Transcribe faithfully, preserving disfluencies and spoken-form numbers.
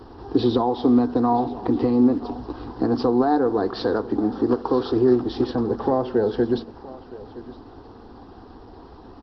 This is also methanol containment, and it's a ladder-like setup. You can, if you look closely here, you can see some of the cross rails here. Just